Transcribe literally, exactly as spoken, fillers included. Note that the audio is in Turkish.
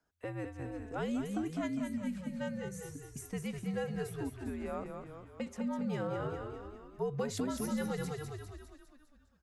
Evet, evet. Ay insanı kendi istediğinden de istediği filmden de soğutuyor ya. Ay tamam ya. Bu başıma sinemacı.